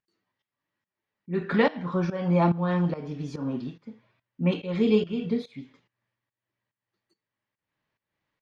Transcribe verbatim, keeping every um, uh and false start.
Le club rejoint néanmoins la division élite, mais est relégué de suite.